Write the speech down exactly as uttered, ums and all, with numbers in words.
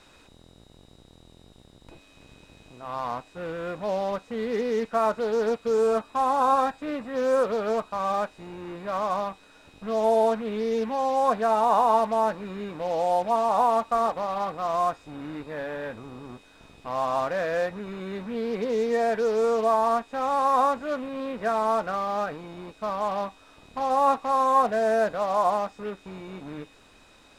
那斯摩西卡ズクはちじゅうはちや野にも山にも若葉が茂るあれに見えるは茶摘みじゃないか茜出す日に